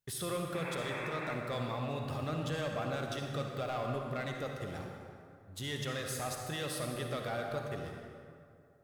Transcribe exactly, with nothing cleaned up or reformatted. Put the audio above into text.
କିଶୋରଙ୍କ ଚରିତ୍ର ତାଙ୍କ ମାମୁଁ ଧନଞ୍ଜୟ ବାନାର୍ଜୀଙ୍କ ଦ୍ୱାରା ଅନୁପ୍ରାଣିତ ଥିଲା, ଯିଏ ଜଣେ ଶାସ୍ତ୍ରୀୟ ସଙ୍ଗୀତ ଗାୟକ ଥିଲେ।